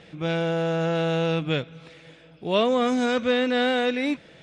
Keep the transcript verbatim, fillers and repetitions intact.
باب ووهبنا لك